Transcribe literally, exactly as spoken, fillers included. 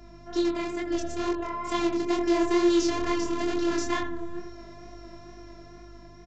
勤怠作出演、佐伯拓也さんに紹介していただきました。